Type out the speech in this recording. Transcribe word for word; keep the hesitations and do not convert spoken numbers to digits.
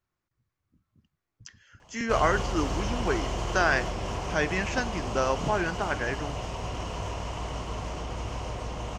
据儿子吴英伟在海边山顶的花园大宅中